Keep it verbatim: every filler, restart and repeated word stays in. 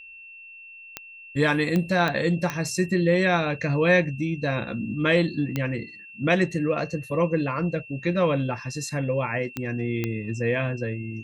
يعني انت انت حسيت اللي هي كهواية جديدة مايل يعني ملت الوقت الفراغ اللي عندك وكده، ولا حاسسها اللي هو عادي يعني زيها زي